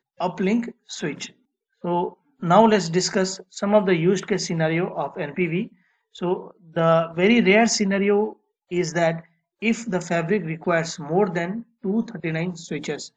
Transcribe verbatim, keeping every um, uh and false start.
uplink switch. So now let's discuss some of the used case scenario of N P V. So the very rare scenario is that if the fabric requires more than two hundred thirty-nine switches.